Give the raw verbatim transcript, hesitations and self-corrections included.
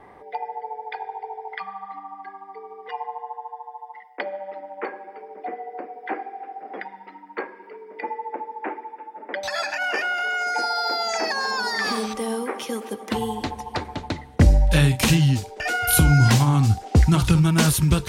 Ey Key, zum Hahn. Nach dem mein ersten Bett